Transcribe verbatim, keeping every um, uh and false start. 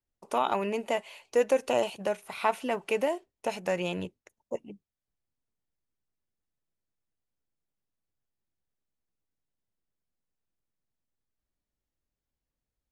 او ان انت تقدر تحضر في حفلة وكده، تحضر يعني.